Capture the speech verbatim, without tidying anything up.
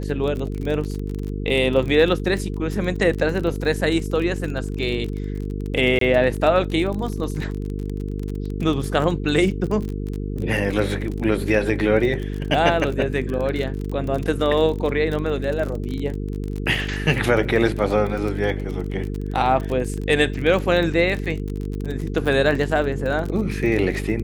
tercer lugar, los primeros. Eh, los miré los tres y curiosamente detrás de los tres hay historias en las que eh, al estado al que íbamos nos, nos buscaron pleito. Eh, los, los días de gloria. Ah, los días de gloria. Cuando antes no corría y no me dolía la rodilla. ¿Para qué les pasaron esos viajes o qué? Ah, pues en el primero fue en el D F, en el Distrito Federal, ya sabes, ¿verdad? Uh, sí, el extinto.